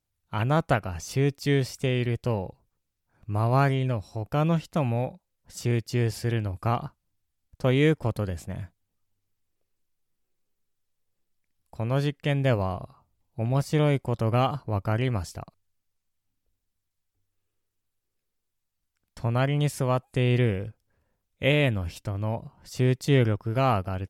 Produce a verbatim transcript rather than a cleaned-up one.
あなたが集中していると、周りの他の人も集中するのかということですね。この実験では面白いことが分かりました。隣に座っている A の人の集中力が上がる